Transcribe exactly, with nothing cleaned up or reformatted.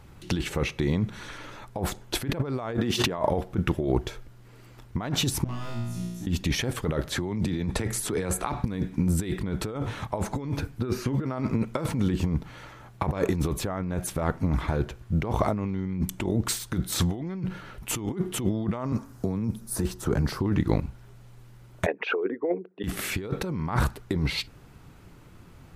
verstehen, auf Twitter beleidigt, ja auch bedroht. Manches Mal sieht sich die Chefredaktion, die den Text zuerst absegnete, aufgrund des sogenannten öffentlichen, aber in sozialen Netzwerken halt doch anonymen Drucks gezwungen, zurückzurudern und sich zur Entschuldigung. Entschuldigung? Die vierte Macht im Staat